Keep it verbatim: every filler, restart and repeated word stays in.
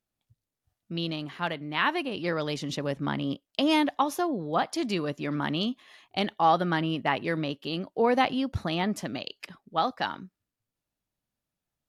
meaning how to navigate your relationship with money and also what to do with your money and all the money that you're making or that you plan to make. Welcome.